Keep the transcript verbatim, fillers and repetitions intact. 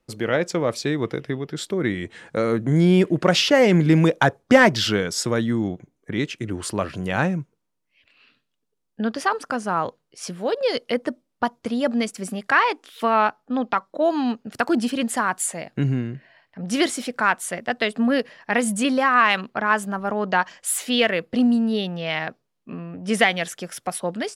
разбирается во всей вот этой вот истории. Не упрощаем ли мы опять же свою речь или усложняем? Ну, ты сам сказал, сегодня эта потребность возникает в, ну, таком, в такой дифференциации. Угу. Там, диверсификации, да, то есть мы разделяем разного рода сферы применения дизайнерских способностей,